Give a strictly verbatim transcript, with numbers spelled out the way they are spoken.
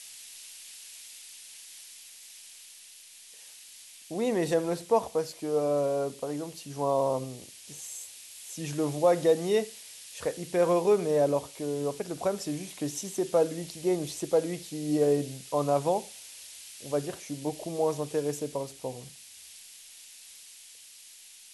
Oui, mais j'aime le sport parce que, euh, par exemple, si je vois un- si je le vois gagner, je serais hyper heureux. Mais alors que, en fait, le problème, c'est juste que si c'est pas lui qui gagne ou si c'est pas lui qui est en avant, on va dire que je suis beaucoup moins intéressé par le sport. Ouais.